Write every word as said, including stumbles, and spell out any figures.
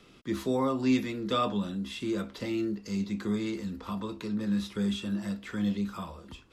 Before leaving Dublin, she obtained a degree in public administration at Trinity College.